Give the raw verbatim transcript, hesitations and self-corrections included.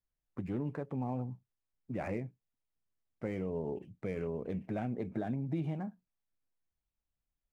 Pues yo nunca he tomado viaje, pero, pero en plan, en plan indígena,